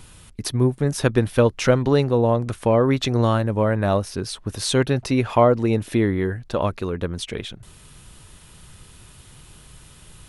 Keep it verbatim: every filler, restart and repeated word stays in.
Its movements have been felt trembling along the far-reaching line of our analysis with a certainty hardly inferior to ocular demonstration.